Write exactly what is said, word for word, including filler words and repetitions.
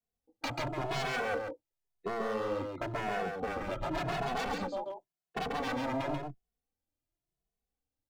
afortunado eh, como por